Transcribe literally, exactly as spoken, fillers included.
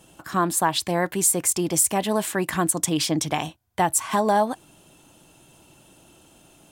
com slash therapy sixty to schedule a free consultation today. That's hello.